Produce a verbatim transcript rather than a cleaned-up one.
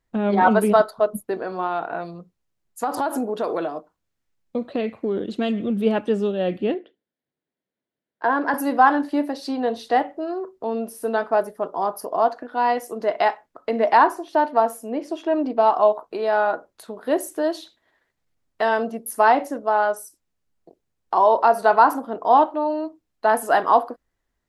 Ähm, Ja, und aber es wie, war trotzdem immer, ähm, es war trotzdem guter Urlaub. okay, cool. Ich meine, und wie habt ihr so reagiert? Ähm, also wir waren in vier verschiedenen Städten und sind dann quasi von Ort zu Ort gereist. Und der, er- in der ersten Stadt war es nicht so schlimm, die war auch eher touristisch. Ähm, die zweite war es auch, also da war es noch in Ordnung. Da ist es einem aufgefallen.